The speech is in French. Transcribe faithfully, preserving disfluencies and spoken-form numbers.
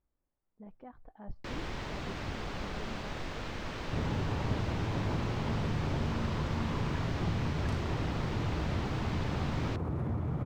La carte A C